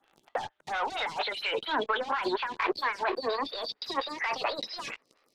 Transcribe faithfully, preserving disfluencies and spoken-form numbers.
呃，未来就是进一步优化营商环境，稳定民企信心和这个预期。